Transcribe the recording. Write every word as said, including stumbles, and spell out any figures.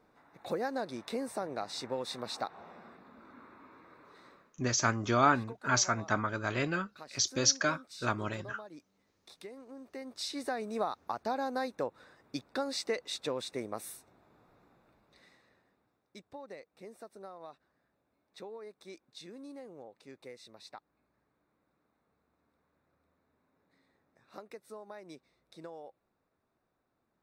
小柳健さんが死亡しました。De San Joan a Santa Magdalena es pesca la morena。危険運転致死罪には当たらないと一貫して主張しています。一方で検察側は懲役じゅうにねんを求刑しました。判決を前に昨日